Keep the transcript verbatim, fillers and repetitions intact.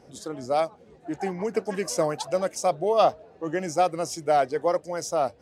industrializar. Eu tenho muita convicção, a gente dando essa boa organizada na cidade, agora com essa